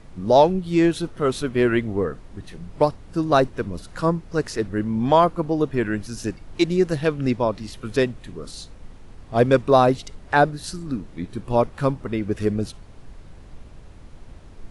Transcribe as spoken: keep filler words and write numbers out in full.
Long years of persevering work, which have brought to light the most complex and remarkable appearances that any of the heavenly bodies present to us. I am obliged absolutely to part company with him as